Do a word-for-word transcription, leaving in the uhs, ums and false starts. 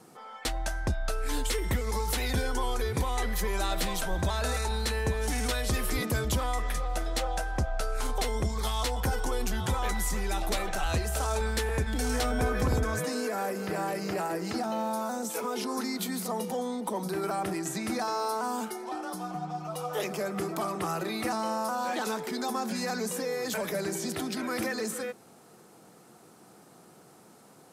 J'fais que le reflet de mon épaule, me fait la vie, j'm'en bats les lèvres. J'suis loin, j'ai frites un choc. On roulera aux quatre coins du bloc, même si la cuenta est salée. Y'a buenos días, ya, ya, ya. C'est ma jolie, tu sens bon comme de l'amnésia. Et qu'elle me parle Maria. Y'en a qu'une dans ma vie, elle le sait. J'vois qu'elle insiste, tout du moins qu'elle essaie.